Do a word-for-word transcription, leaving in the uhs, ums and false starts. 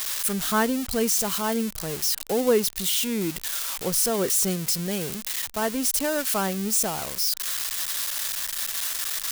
from hiding place to hiding place, always pursued, or so it seemed to me, by these terrifying missiles.